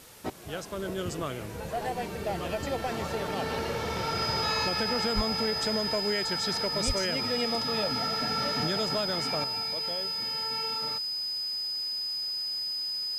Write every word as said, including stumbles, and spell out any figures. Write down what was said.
Ja z panem nie rozmawiam. Zadawaj pytania. Dlaczego pan nie chce rozmawiać? Dlatego, że montuje, przemontowujecie wszystko po Nic swojemu. Nigdy nie montujemy. Nie rozmawiam z panem. Okay.